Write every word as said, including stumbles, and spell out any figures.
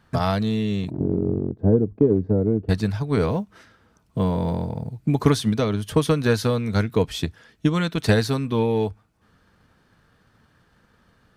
많이 그 자유롭게 의사를 개진하고요. 어, 뭐 그렇습니다. 그래서 초선 재선 가릴 거 없이 이번에 또 재선도